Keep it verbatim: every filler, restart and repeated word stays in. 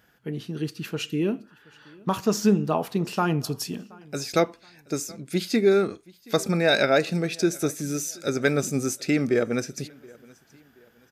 wenn ich ihn richtig verstehe. Macht das Sinn, da auf den Kleinen zu zielen? Also ich glaube, das Wichtige, was man ja erreichen möchte, ist, dass dieses, also wenn das ein System wäre, wenn das jetzt nicht